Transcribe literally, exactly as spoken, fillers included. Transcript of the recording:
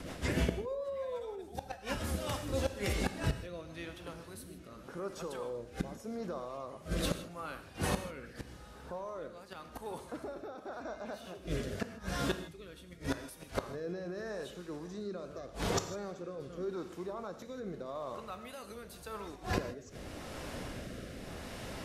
내가 언제 이런 촬영 해보겠습니까? 그렇죠. 맞죠? 맞습니다. 정말 헐 헐 하지 않고 이쪽은 열심히 하겠습니다. 네네네. 저기 우진이랑 딱 서양처럼 저희도 둘이 하나 찍어야 됩니다. 그럼 납니다. 그러면 진짜로. 네, 알겠습니다.